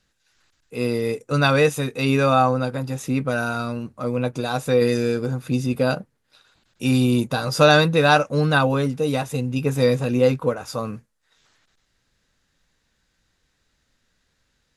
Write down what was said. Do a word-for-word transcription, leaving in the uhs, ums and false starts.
Eh, una vez he, he ido a una cancha así para un- alguna clase de educación física y tan solamente dar una vuelta ya sentí que se me salía el corazón.